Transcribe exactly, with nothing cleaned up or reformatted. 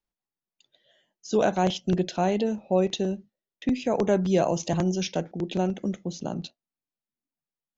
So erreichten Getreide, Häute, Tücher oder Bier aus der Hansestadt Gotland und Russland.